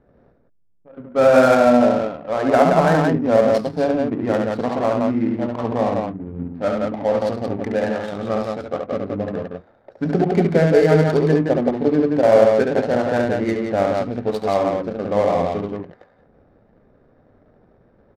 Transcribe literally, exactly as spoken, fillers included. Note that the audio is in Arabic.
طيب آه، يا عم عادي يا بس فاهم يعني بصراحة أنا عندي هنا خبرة عن فاهم حوار السفر وكده يعني عشان أنا سافرت أكتر من مرة. بس أنت ممكن فاهم إيه يعني تقول لي أنت المفروض أنت تسافر سنة تعمل إيه؟ أنت مسافر فسحة ولا مسافر دولة على شغل؟